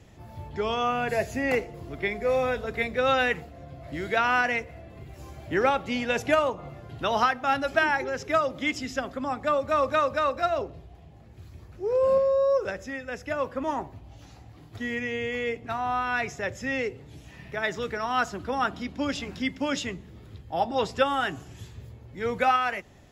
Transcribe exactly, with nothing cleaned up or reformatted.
Good, that's it. Looking good, looking good. You got it. You're up, D, let's go. No hide behind the bag, let's go. Get you some, come on, go, go, go, go, go. Woo, that's it, let's go, come on. Get it, nice, that's it. Guys looking awesome, come on, keep pushing, keep pushing. Almost done. You got it.